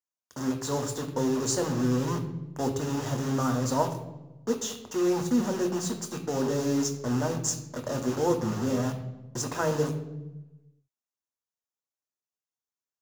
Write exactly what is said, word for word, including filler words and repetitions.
The exhausted bull was seven, fourteen heavy miles off, which, during three hundred sixty-four days and nights of every ordinary year, is a kind of